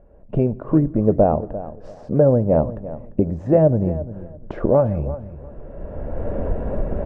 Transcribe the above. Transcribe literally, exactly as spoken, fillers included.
came creeping about, smelling out, examining, trying.